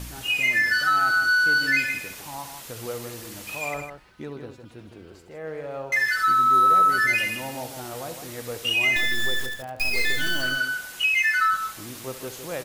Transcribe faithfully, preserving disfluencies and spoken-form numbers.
not showing the back, kidneys. You can talk to whoever is in the car. You look at into the stereo. You can do whatever. You can have a normal kind of life in here, but if you want it to be wicked fast and wicked healing, you flip the switch.